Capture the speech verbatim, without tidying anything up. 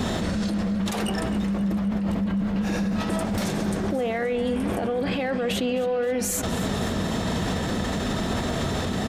Larry, that old hairbrush of yours.